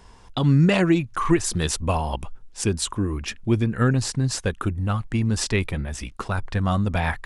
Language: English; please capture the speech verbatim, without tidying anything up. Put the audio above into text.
"A Merry Christmas, Bob," said Scrooge, with an earnestness that could not be mistaken, as he clapped him on the back.